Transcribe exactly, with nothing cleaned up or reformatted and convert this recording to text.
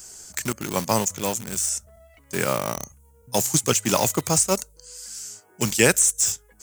Knüppel über den Bahnhof gelaufen ist, der auf Fußballspieler aufgepasst hat. Und jetzt